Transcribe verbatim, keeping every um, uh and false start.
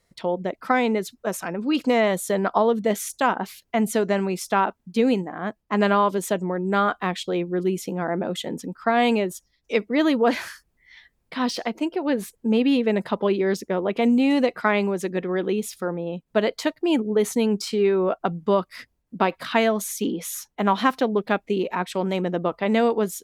told that crying is a sign of weakness and all of this stuff. And so then we stop doing that. And then all of a sudden, we're not actually releasing our emotions. And crying is, it really was, gosh, I think it was maybe even a couple of years ago. Like I knew that crying was a good release for me, but it took me listening to a book by Kyle Cease. And I'll have to look up the actual name of the book. I know it was